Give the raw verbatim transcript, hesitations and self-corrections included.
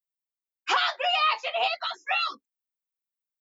Hungry action, here goes fruit!